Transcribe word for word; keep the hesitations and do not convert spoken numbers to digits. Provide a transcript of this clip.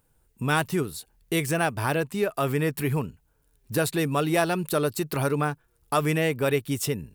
माथ्युज एकजना भारतीय अभिनेत्री हुन् जसले मलयालम चलचित्रहरूमा अभिनय गरेकी छिन्।